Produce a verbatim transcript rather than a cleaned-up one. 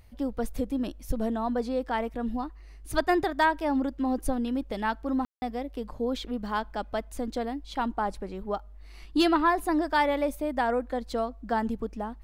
की उपस्थिति में सुबह नौ बजे ये कार्यक्रम हुआ। स्वतंत्रता के अमृत महोत्सव निमित्त नागपुर महानगर के घोष विभाग का पथ संचलन शाम पाँच बजे हुआ। ये महाल संघ कार्यालय से दारोडकर चौक, गांधी पुतला,